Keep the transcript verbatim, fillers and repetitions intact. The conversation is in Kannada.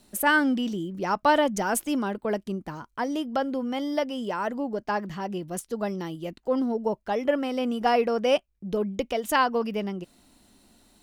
ಹೊಸ ಅಂಗ್ಡಿಲಿ ವ್ಯಾಪಾರ ಜಾಸ್ತಿ ಮಾಡ್ಕೊಳಕ್ಕಿಂತ ಅಲ್ಲಿಗ್ ಬಂದು ಮೆಲ್ಲಗೆ ಯಾರ್ಗೂ ಗೊತ್ತಾಗ್ದ್ ಹಾಗೆ ವಸ್ತುಗಳ್ನ ಎತ್ಕೊಂಡ್ ಹೋಗೋ ಕಳ್ರ ಮೇಲೆ ನಿಗಾ ಇಡೋದೇ ದೊಡ್ಡ್ ಕೆಲ್ಸ ಆಗೋಗಿದೆ ನಂಗೆ.